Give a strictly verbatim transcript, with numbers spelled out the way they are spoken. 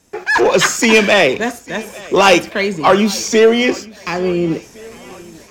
for a C M A. That's that's like that's crazy. Are you serious? I mean,